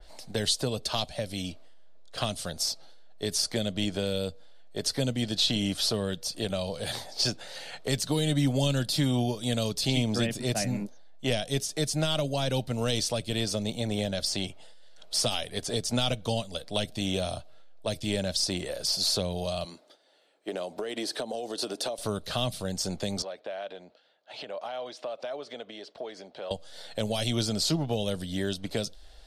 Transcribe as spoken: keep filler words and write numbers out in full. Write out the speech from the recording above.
they're still a top-heavy conference. It's going to be the it's going to be the Chiefs, or it's you know, it's, just, it's going to be one or two you know teams. It's, it's yeah, it's it's not a wide open race like it is on the in the N F C side. It's it's not a gauntlet like the uh, like the N F C is. So um, you know, Brady's come over to the tougher conference and things like that, and you know, I always thought that was going to be his poison pill, and why he was in the Super Bowl every year is because